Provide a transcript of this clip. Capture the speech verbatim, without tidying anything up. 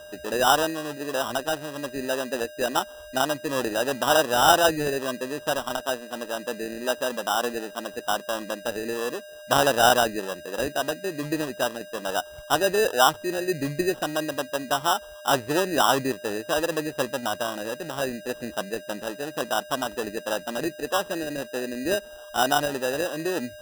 ಕಡೆ ಯಾರನ್ನು ನೋಡಿದ ಕಡೆ ಹಣಕಾಸಿನ ಸಮಸ್ಯೆ ಇಲ್ಲದಂತ ವ್ಯಕ್ತಿಯನ್ನ ನಾನಂತೂ ನೋಡಿದೆ. ಅದೇ ಬಹಳ ರೇರ್ ಆಗಿ ಹೇಳಿರುವಂತದ್ದು ಸರ್ ಹಣಕಾಸಿನ ಸಮಸ್ಯೆ ಅಂತದ್ದು ಇಲ್ಲ ಸರ್, ಬಟ್ ಆರೋಗ್ಯದ ಸಮಸ್ಯೆ ಕಾಡ್ತಾ ಉಂಟಂತ ಹೇಳಿದವರು ಬಹಳ ರೇರ್ ಆಗಿರುವಂತದ್ದು, ರೈಟ್. ಅದಕ್ಕೆ ದುಡ್ಡಿನ ವಿಚಾರ ಇಟ್ಕೊಂಡಾಗ ಹಾಗಾದ್ರೆ ರಾಷ್ಟ್ರೀಯದಲ್ಲಿ ದುಡ್ಡಿಗೆ ಸಂಬಂಧಪಟ್ಟಂತಹ ಆ ಝೋನ್ ಯಾವ್ದು ಇರ್ತದೆ ಸೊ ಅದರ ಬಗ್ಗೆ ಸ್ವಲ್ಪ ಮಾತಾಡೋಣ. ಬಹಳ ಇಂಟ್ರೆಸ್ಟಿಂಗ್ ಸಬ್ಜೆಕ್ಟ್ ಅಂತ ಹೇಳ್ತಾರೆ, ಸ್ವಲ್ಪ ಅರ್ಥ ಮಾಡ್ಕೊಳ್ಳಿಕ್ಕೆ ಪ್ರಯತ್ನ ಮಾಡಿ. ಪ್ರಿಕಾಷನ್ ಏನ್ ಹೇಳ್ತೇವೆ ನಿಮ್ಗೆ ನಾನು ಹೇಳಿದಾದ್ರೆ ಒಂದು